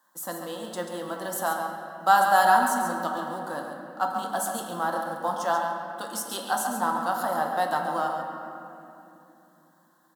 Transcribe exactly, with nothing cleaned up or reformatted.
سن میں جب یہ مدرسہ بازداران سے منتقل ہو کر اپنی اصلی عمارت میں پہنچا تو اس کے اصل نام کا خیال پیدا ہوا۔